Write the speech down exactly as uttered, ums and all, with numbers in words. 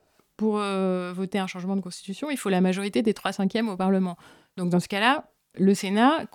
pour euh, voter un changement de constitution, il faut la majorité des trois cinquièmes au Parlement. Donc dans ce cas-là, le Sénat